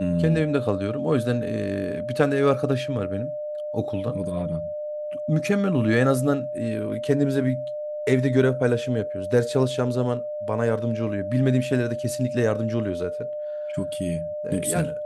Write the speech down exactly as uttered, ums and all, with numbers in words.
Kendi Hmm, evimde kalıyorum. O yüzden e, bir tane de ev arkadaşım var benim okuldan. o da ara. Mükemmel oluyor. En azından e, kendimize bir evde görev paylaşımı yapıyoruz. Ders çalışacağım zaman bana yardımcı oluyor. Bilmediğim şeylere de kesinlikle yardımcı oluyor zaten. Çok iyi. Ne E, yani güzel.